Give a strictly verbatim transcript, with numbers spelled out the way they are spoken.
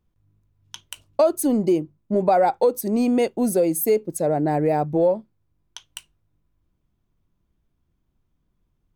Otu nde mụbara otu n'ime ụzọ ise pụtara narị abụọ.